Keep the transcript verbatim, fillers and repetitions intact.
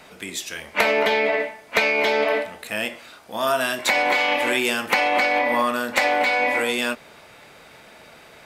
the B string. Okay, one and two, three and four, one and two, three and